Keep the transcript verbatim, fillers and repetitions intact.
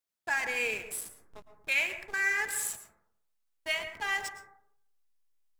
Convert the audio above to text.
paredes. Okay, class? Then class,